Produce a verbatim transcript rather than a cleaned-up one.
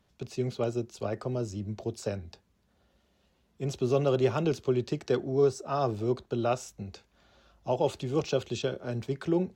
bzw. zwei Komma sieben Prozent. Insbesondere die Handelspolitik der U S A wirkt belastend. Auch auf die wirtschaftliche Entwicklung